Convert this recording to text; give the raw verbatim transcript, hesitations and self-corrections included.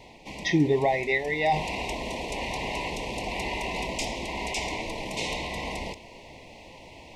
to the right area.